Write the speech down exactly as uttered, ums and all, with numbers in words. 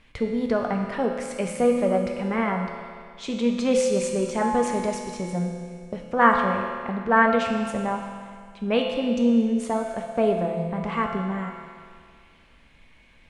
To wheedle and coax is safer than to command. She judiciously tempers her despotism with flattery and blandishments enough to make him deem himself a favored and a happy man.